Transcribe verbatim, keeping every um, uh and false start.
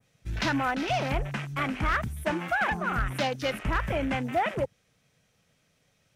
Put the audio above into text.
Come on in and have some fun. Come on. So just come in and learn with